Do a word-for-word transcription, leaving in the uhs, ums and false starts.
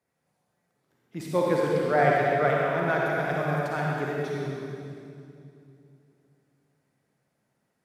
He spoke as a dragon, right? I'm not gonna, I don't have time to get into